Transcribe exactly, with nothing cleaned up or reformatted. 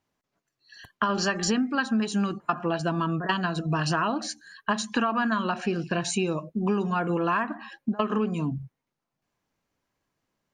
Els exemples més notables de membranes basals es troben en la filtració glomerular del ronyó.